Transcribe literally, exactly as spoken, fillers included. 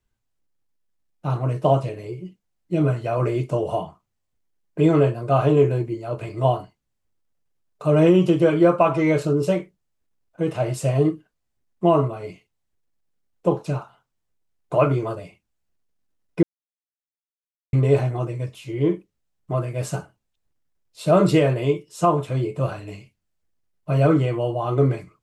但我哋多謝你，因為有你導航，俾我哋能夠喺你裏邊有平安。求你藉着約伯記嘅信息去提醒、安慰、督責、改變我哋。叫你係我哋嘅主，我哋嘅神，賞賜係你，收取亦都係你。唯有耶和華嘅名